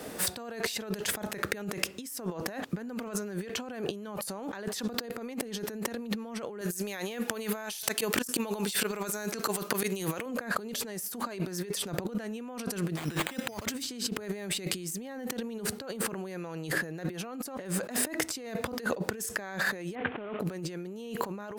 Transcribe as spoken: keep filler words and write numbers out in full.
Wtorek, środę, czwartek, piątek i sobotę będą prowadzone wieczorem i nocą, ale trzeba tutaj pamiętać, że ten termin może ulec zmianie, ponieważ takie opryski mogą być przeprowadzane tylko w odpowiednich warunkach. Konieczna jest sucha i bezwietrzna pogoda, nie może też być zbyt ciepło. Oczywiście jeśli pojawiają się jakieś zmiany terminów, to informujemy o nich na bieżąco. W efekcie po tych opryskach jak co roku będzie mniej komarów,